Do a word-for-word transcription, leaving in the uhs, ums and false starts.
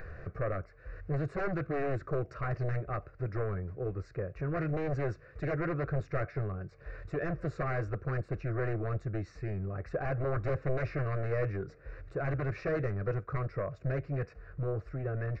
product. There's a term that we use called tightening up the drawing or the sketch, and what it means is to get rid of the construction lines, to emphasize the points that you really want to be seen, like to add more definition on the edges, to add a bit of shading, a bit of contrast, making it more three-dimensional.